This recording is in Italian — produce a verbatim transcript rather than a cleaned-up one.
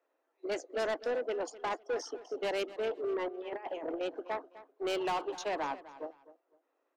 L'esploratore dello spazio si chiuderebbe in maniera ermetica nell'obice razzo.